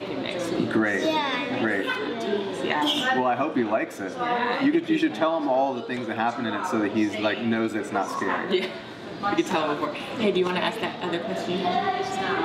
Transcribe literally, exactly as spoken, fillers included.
next week. Great. Yeah. Great. Yeah. Well, I hope he likes it. Yeah. You could, you should tell him all the things that happen in it so that he's like knows it's not scary. Yeah. You could tell him before. Hey, do you want to ask that other question?